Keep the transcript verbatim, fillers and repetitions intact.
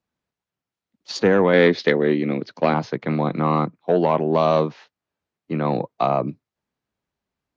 Stay Away, Stay Away, you know, it's classic and whatnot. Whole Lotta Love, you know, um